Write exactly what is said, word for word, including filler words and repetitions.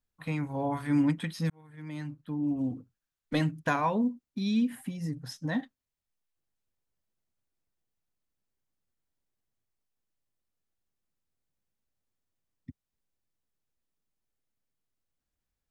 que envolve muito desenvolvimento mental e físico, né?